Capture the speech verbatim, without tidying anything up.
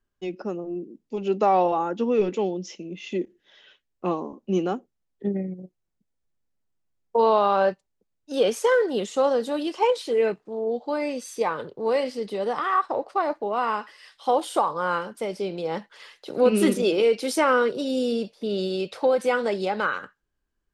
你可能不知道啊，就会有这种情绪。嗯，你呢？嗯，我也像你说的，就一开始也不会想，我也是觉得啊，好快活啊，好爽啊，在这面，就我自嗯己就像一匹脱缰的野马，